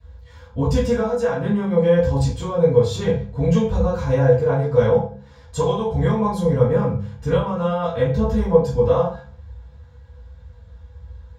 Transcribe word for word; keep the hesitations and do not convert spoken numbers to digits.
오티티가 하지 않는 영역에 더 집중하는 것이 공중파가 가야 할 길 아닐까요? 적어도 공영방송이라면 드라마나 엔터테인먼트보다